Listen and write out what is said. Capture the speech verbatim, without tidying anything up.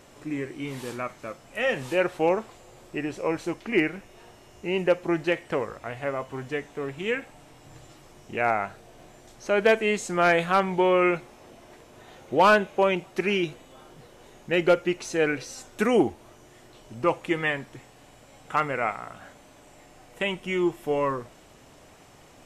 clear in the laptop, and therefore it is also clear in the projector. I have a projector here. Yeah, so that is my humble one point three megapixels true document camera. Thank you for